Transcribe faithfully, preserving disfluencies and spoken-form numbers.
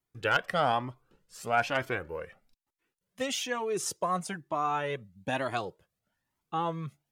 dot com slash iFanboy. This show is sponsored by BetterHelp. Um,